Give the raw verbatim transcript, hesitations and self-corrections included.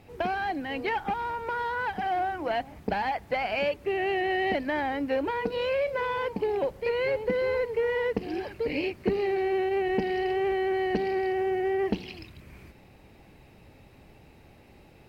能叫我们我把这个能够嘛你那就这个这个